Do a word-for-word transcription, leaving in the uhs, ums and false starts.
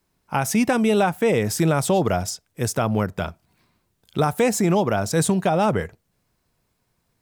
Así también la fe sin las obras está muerta. La fe sin obras es un cadáver.